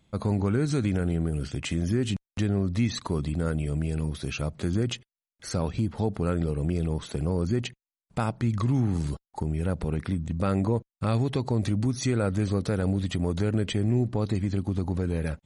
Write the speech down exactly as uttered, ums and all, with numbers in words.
La congoleză din anii o mie nouă sute cincizeci, genul disco din anii o mie nouă sute șaptezeci sau hip-hopul anilor o mie nouă sute nouăzeci, Papi Groove, cum era poreclit de Bango, a avut o contribuție la dezvoltarea muzicii moderne ce nu poate fi trecută cu vederea.